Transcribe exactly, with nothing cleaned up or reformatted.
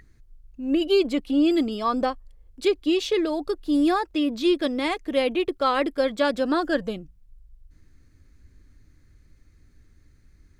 मिगी जकीन निं औंदा जे किश लोक कि'यां तेजी कन्नै क्रैडिट कार्ड कर्जा जमा करदे न।